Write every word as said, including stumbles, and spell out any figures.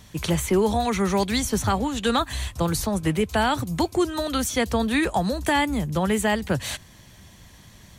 est classé orange aujourd'hui, ce sera rouge demain dans le sens des départs. Beaucoup de monde aussi attendu en montagne, dans les Alpes.